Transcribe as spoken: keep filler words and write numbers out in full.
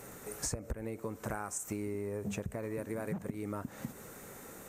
sempre nei contrasti, cercare di arrivare prima.